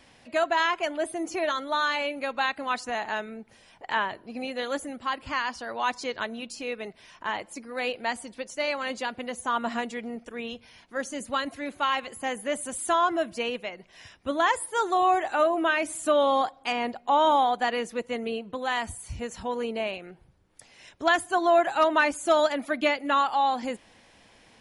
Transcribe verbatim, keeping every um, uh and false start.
Go back and listen to it online. Go back and watch the, um, uh, you can either listen to podcasts or watch it on YouTube, and uh, it's a great message. But today I want to jump into Psalm one hundred three, verses one through five. It says this, a Psalm of David. Bless the Lord, O my soul, and all that is within me. Bless his holy name. Bless the Lord, O my soul, and forget not all his